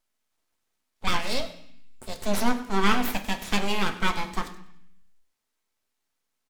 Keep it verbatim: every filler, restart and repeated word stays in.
La vie, c'est toujours pour elle cette étrange à pas de temps.